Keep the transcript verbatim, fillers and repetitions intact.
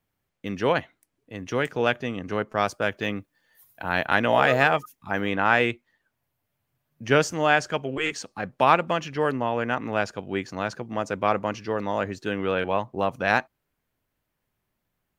enjoy. Enjoy collecting, enjoy prospecting. I, I know I have. I mean, I just in the last couple of weeks, I bought a bunch of Jordan Lawler. Not in the last couple of weeks. In the last couple of months, I bought a bunch of Jordan Lawler. He's doing really well. Love that.